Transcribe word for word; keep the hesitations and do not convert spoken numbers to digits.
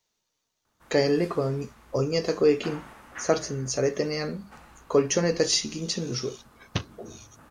Geldeko oinetakoekin sartzen zaretenean, koltxoneta zikintzen duzue.